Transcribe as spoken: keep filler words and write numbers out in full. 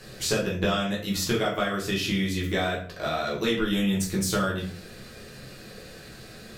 said than done. You've still got virus issues. You've got uh, labor unions concerned.